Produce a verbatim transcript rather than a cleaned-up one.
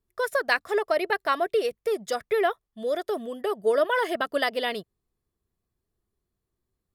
ଟିକସ ଦାଖଲ କରିବା କାମଟି ଏତେ ଜଟିଳ, ମୋର ତ ମୁଣ୍ଡ ଗୋଳମାଳ ହେବାକୁ ଲାଗିଲାଣି!